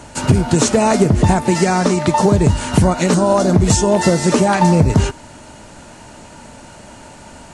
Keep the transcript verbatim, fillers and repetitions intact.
Peep the stallion, half of y'all need to quit it. Frontin' hard and be soft as a cotton in it.